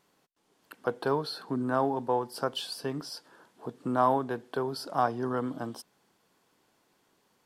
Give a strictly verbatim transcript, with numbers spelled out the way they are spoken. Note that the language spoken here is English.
But those who know about such things would know that those are Urim and